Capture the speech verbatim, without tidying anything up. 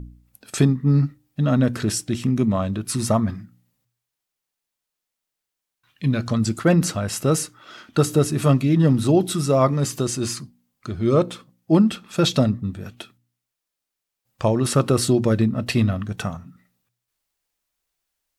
finden in einer christlichen Gemeinde zusammen. In der Konsequenz heißt das, dass das Evangelium so zu sagen ist, dass es gehört und verstanden wird. Paulus hat das so bei den Athenern getan.